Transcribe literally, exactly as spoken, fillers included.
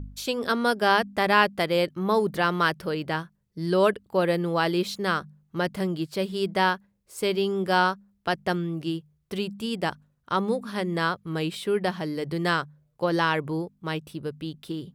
ꯂꯤꯁꯤꯡ ꯑꯃꯒ ꯇꯔꯥꯇꯔꯦꯠ ꯃꯧꯗ꯭ꯔꯥꯃꯥꯊꯣꯢꯗ ꯂꯣꯔꯗ ꯀꯣꯔꯟꯋꯥꯂꯤꯁꯅ ꯃꯊꯪꯒꯤ ꯆꯍꯤꯗ ꯁꯦꯔꯤꯡꯒꯥꯄꯇꯝꯒꯤ ꯇ꯭ꯔꯤꯇꯤꯗ ꯑꯃꯨꯛ ꯍꯟꯅ ꯃꯩꯁꯨꯔꯗ ꯍꯜꯂꯗꯨꯅ ꯀꯣꯂꯥꯔꯕꯨ ꯃꯥꯏꯊꯤꯕ ꯄꯤꯈꯤ꯫